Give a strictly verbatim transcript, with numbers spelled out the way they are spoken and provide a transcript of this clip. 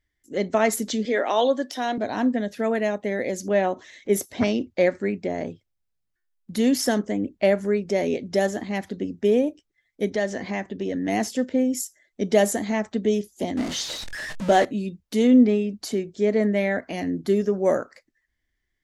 advice that you hear all of the time, but I'm going to throw it out there as well, is paint every day. Do something every day. It doesn't have to be big. It doesn't have to be a masterpiece. It doesn't have to be finished, but you do need to get in there and do the work.